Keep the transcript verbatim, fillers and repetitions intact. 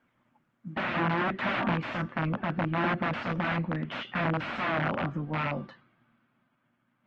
The Lord taught me something of the universal language and the soul of the world.